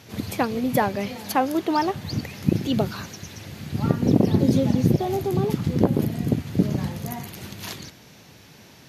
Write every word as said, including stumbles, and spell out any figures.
चांगली जागा आहे. सांगू तुम्हाला, ती बघा, जे दिसतं ना तुम्हाला,